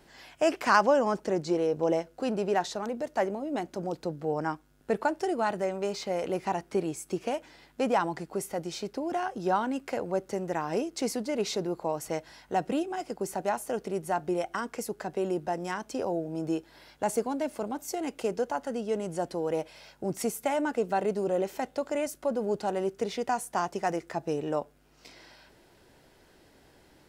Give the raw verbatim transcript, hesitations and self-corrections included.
E il cavo è inoltre girevole, quindi vi lascia una libertà di movimento molto buona. Per quanto riguarda invece le caratteristiche, vediamo che questa dicitura Ionic Wet and Dry ci suggerisce due cose. La prima è che questa piastra è utilizzabile anche su capelli bagnati o umidi. La seconda informazione è che è dotata di ionizzatore, un sistema che va a ridurre l'effetto crespo dovuto all'elettricità statica del capello.